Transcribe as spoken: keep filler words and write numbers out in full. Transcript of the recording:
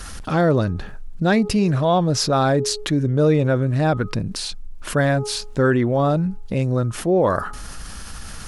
Ireland, nineteen homicides to the million of inhabitants. France, thirty-one. England, four.